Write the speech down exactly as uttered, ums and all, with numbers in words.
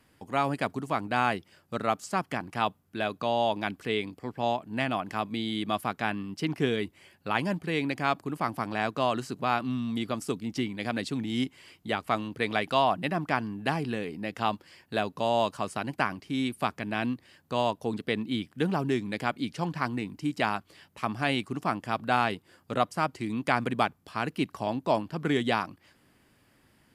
บอกเล่าให้กับคุณผู้ฟังได้รับทราบกันครับแล้วก็งานเพลงเพราะๆแน่นอนครับมีมาฝากกันเช่นเคยหลายงานเพลงนะครับคุณผู้ฟังฟังแล้วก็รู้สึกว่ามีความสุขจริงๆนะครับในช่วงนี้อยากฟังเพลงอะไรก็แนะนำกันได้เลยนะครับแล้วก็ข่าวสารต่างๆที่ฝากกันนั้นก็คงจะเป็นอีกเรื่องราวหนึ่งนะครับอีกช่องทางหนึ่งที่จะทำให้คุณผู้ฟังครับได้รับทราบถึงการปฏิบัติภารกิจของกองทัพเรืออย่าง